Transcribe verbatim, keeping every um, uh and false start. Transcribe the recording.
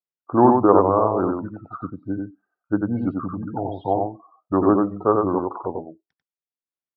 Claude Bernard et Auguste Trichet rédigent et publient ensemble le résultat de leurs travaux.